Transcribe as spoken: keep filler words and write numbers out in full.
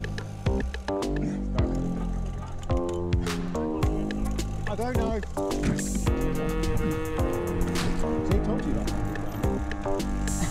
I don't know. He told you that.